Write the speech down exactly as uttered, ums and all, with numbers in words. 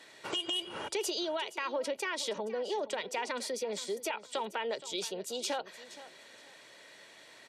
这起意外，大货车驾驶红灯右转，加上视线死角，撞翻了直行机车。